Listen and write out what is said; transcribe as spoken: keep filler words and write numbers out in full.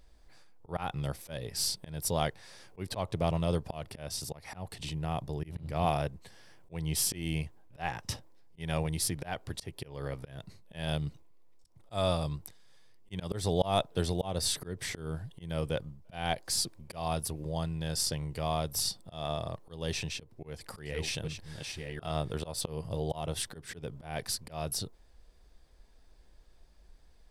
right in their face. And it's like we've talked about on other podcasts, is like, how could you not believe in God when you see that, you know, when you see that particular event? And, um, you know, there's a lot, there's a lot of scripture, you know, that backs God's oneness and God's uh, relationship with creation. Uh, there's also a lot of scripture that backs God's